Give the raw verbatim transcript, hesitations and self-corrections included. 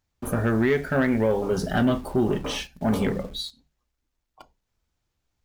for her recurring role as Emma Coolidge on Heroes.